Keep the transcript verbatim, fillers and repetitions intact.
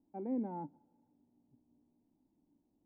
Elena.